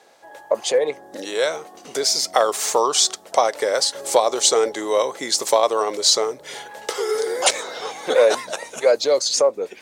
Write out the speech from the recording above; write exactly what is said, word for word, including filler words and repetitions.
I'm Cheney. Yeah, this is our first podcast, father-son duo. He's the father, I'm the son. Yeah, you got jokes or something.